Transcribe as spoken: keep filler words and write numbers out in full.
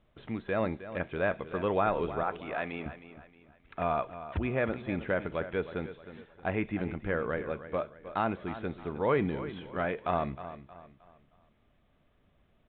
smooth sailing after that, but for a little while it was rocky. I mean, uh, we haven't seen traffic like this since, I hate to even compare it, right, like, but honestly, since the Roy news, right, um,